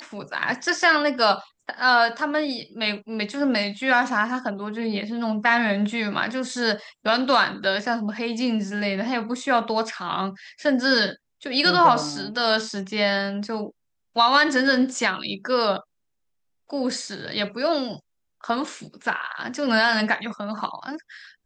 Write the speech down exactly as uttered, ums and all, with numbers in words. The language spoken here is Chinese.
复杂。就像那个呃，他们以美美就是美剧啊啥，它很多就是也是那种单元剧嘛，就是短短的，像什么《黑镜》之类的，它也不需要多长，甚至就一个是多小时的，的时间，就完完整整讲一个故事，也不用很复杂，就能让人感觉很好啊。